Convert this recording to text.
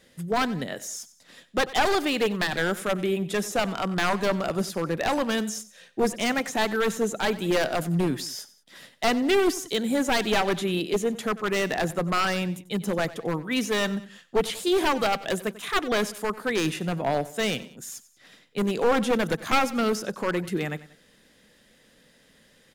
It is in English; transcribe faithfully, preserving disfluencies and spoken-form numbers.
oneness. But elevating matter from being just some amalgam of assorted elements was Anaxagoras' idea of nous. And nous, in his ideology, is interpreted as the mind, intellect, or reason, which he held up as the catalyst for creation of all things. In the origin of the cosmos, according to Anaxagoras,